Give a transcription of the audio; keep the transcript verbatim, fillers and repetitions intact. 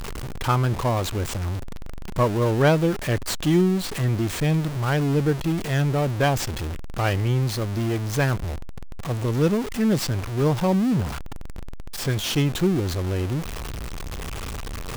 common cause with them, but will rather excuse and defend my liberty and audacity by means of the example of the little innocent Wilhelmina, since she too is a lady.